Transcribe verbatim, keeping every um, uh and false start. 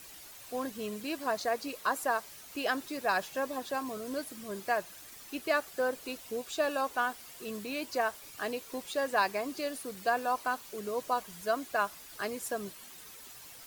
पूण हिंदी भाशा जी आसा ती आमची राष्ट्रभाशा म्हणूनच म्हणटात कित्याक तर ती खुबश्या लोकांक इंडियेच्या आनी खुबश्या जाग्यांचेर सुद्दां लोकांक उलोवपाक जमता आनी सम